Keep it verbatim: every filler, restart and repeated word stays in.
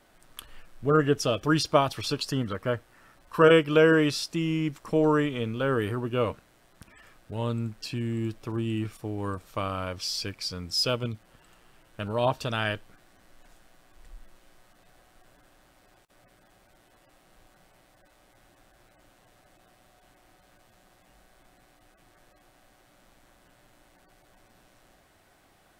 Winner gets uh, three spots for six teams, okay? Craig, Larry, Steve, Corey, and Larry. Here we go. One, two, three, four, five, six, and seven. And we're off tonight.